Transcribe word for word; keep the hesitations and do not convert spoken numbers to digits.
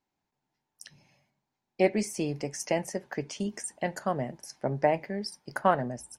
It received extensive critiques and comments from bankers, economists,